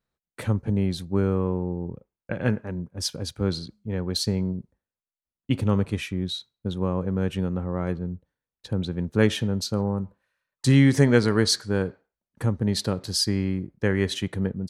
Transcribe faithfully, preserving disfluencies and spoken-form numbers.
companies will, and and I, s- I suppose you know we're seeing economic issues as well emerging on the horizon in terms of inflation and so on. Do you think there's a risk that companies start to see their E S G commitments